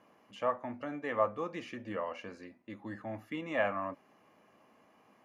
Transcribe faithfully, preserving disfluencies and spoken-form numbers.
Già comprendeva dodici diocesi, i cui confini erano